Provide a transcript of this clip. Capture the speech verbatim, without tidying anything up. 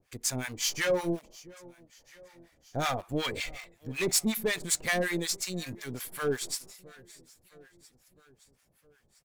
Good time show. Oh boy, the Knicks defense was carrying this team through the first